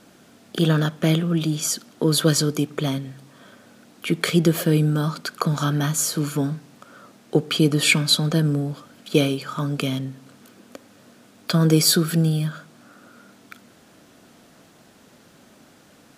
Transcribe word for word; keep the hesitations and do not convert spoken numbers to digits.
Il en appelle aux lys, aux oiseaux des plaines, du cri de feuilles mortes qu'on ramasse souvent, au pied de chansons d'amour, vieilles rengaines. Tant des souvenirs,